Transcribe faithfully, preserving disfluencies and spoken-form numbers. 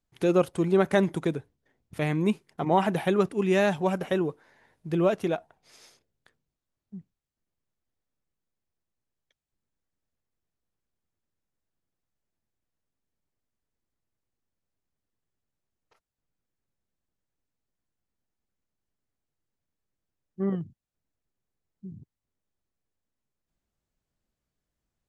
تقدر تقول لي مكانته كده، فاهمني؟ اما واحده حلوه تقول ياه واحده حلوه، دلوقتي لا. مم.